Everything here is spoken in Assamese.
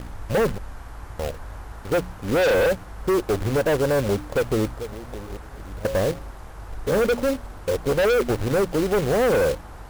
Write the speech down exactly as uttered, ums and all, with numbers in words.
মই যে কিয় সেই অভিনেতাজনৰ মুখ্য চৰিত্ৰবোৰ সুবিধা পায় তেওঁ দেখোন একেবাৰে অভিনয় কৰিব নোৱাৰে